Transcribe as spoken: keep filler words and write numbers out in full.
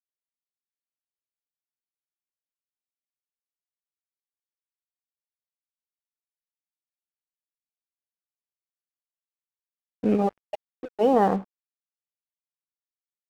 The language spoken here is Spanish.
No tengo idea.